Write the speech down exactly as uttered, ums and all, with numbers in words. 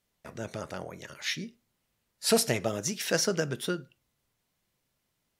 puis en t'envoyant chier. Ça, c'est un bandit qui fait ça d'habitude.